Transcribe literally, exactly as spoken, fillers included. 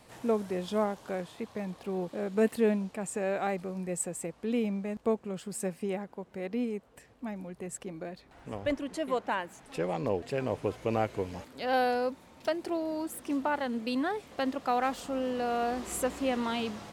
loc de joacă și pentru bătrâni ca să aibă unde să se plimbe, pocloșul să fie acoperit, mai multe schimbări. No. Pentru ce votați? Ceva nou, ce nu a fost până acum? Uh, pentru schimbare în bine, pentru ca orașul uh, să fie mai